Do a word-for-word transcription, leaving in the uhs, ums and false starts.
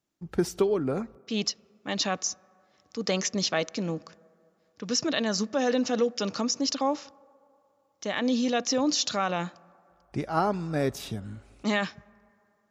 Pistole? Pete, mein Schatz, du denkst nicht weit genug. Du bist mit einer Superheldin verlobt und kommst nicht drauf? Der Annihilationsstrahler. Die armen Mädchen. Ja,